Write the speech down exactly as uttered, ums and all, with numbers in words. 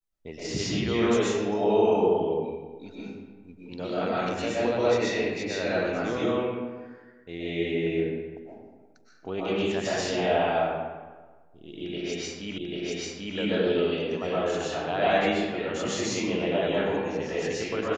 El Sekiro es un juego, no, a- quizás igual puede ser que sea de animación, eh, puede que quizás sea el, estil- el estilo de lo del tema de los samuráis, pero no sé si me quedaría con un C R. Sí que, por ejemplo,